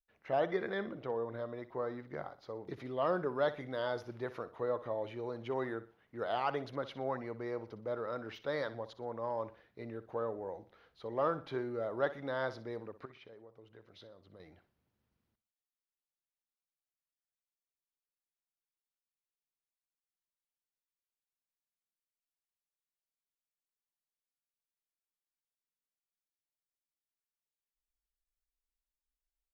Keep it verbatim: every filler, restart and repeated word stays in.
Try to get an inventory on how many quail you've got. So if you learn to recognize the different quail calls, you'll enjoy your, your outings much more, and you'll be able to better understand what's going on in your quail world. So learn to uh, recognize and be able to appreciate what those different sounds mean.